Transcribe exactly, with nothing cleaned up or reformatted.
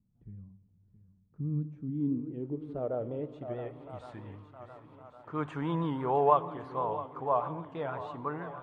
그 주인 애굽 사람의 집에 있으니 그 주인이 여호와께서 그와 함께 하심을